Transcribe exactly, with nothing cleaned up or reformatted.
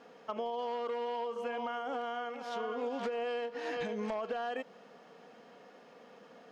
اما روز من شوبه مادری